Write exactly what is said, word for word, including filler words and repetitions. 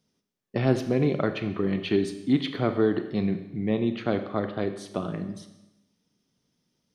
It has many arching branches, each covered in many tripartite spines.